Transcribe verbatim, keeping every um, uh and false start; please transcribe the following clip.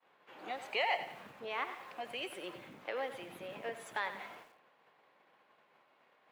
It was good. Yeah? It was easy. It was easy. It was fun.